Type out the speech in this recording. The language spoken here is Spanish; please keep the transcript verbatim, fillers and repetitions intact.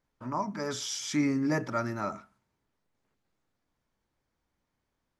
¿no? Que es sin letra ni nada.